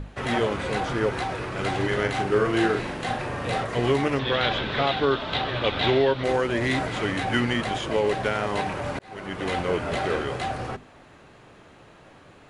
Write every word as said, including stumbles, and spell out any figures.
Steel and Sol Seal, and as we mentioned earlier, aluminum, brass, and copper absorb more of the heat, so you do need to slow it down when you're doing those materials.